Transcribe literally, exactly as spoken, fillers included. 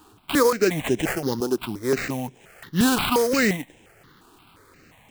最后一个例子就是我们的主耶稣，耶稣为